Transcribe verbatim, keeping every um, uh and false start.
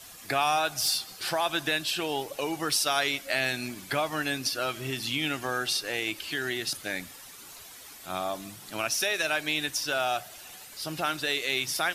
God's providential oversight and governance of his universe a curious thing? Um, and when I say that, I mean it's uh, sometimes a, a